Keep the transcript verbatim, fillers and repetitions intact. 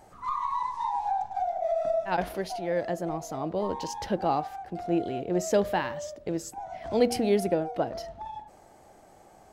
Our first year as an ensemble, it just took off completely. It was so fast. It was only two years ago, but